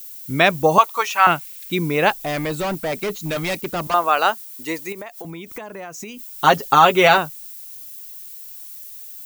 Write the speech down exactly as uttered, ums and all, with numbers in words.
ਮੈਂ ਬਹੁਤ ਖੁਸ਼ ਹਾਂ ਕਿ ਮੇਰਾ ਐਮਾਜ਼ੋਨ ਪੈਕੇਜ ਨਵੀਆਂ ਕਿਤਾਬਾਂ ਵਾਲਾ, ਜਿਸ ਦੀ ਮੈਂ ਉਮੀਦ ਕਰ ਰਿਹਾ ਸੀ, ਅੱਜ ਆ ਗਿਆ।